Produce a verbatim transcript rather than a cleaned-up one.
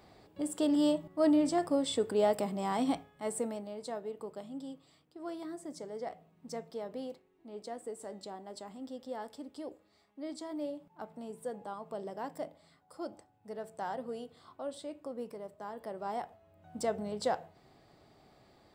इसके लिए वो नीरजा को शुक्रिया कहने आए हैं। ऐसे में नीरजा अबीर को कहेंगी कि वो यहाँ से चले जाए, जबकि अबीर नीरजा से सच जानना चाहेंगे कि आखिर क्यों नीरजा ने अपनी इज्जत दांव पर लगाकर खुद गिरफ्तार हुई और शेख को भी गिरफ्तार करवाया। जब नीरजा